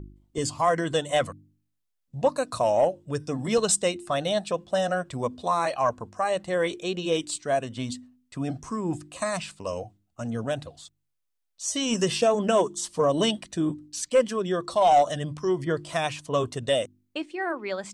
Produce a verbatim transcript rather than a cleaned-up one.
is harder than ever. Book a call with the Real Estate Financial Planner to apply our proprietary eighty-eight strategies to improve cash flow on your rentals. See the show notes for a link to schedule your call and improve your cash flow today. If you're a real estate